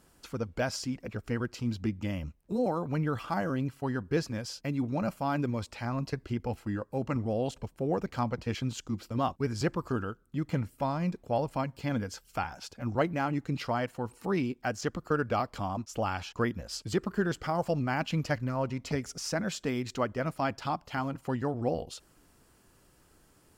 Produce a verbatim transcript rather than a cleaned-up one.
for the best seat at your favorite team's big game. Or when you're hiring for your business and you want to find the most talented people for your open roles before the competition scoops them up. With ZipRecruiter, you can find qualified candidates fast. And right now you can try it for free at ZipRecruiter.com slash greatness. ZipRecruiter's powerful matching technology takes center stage to identify top talent for your roles.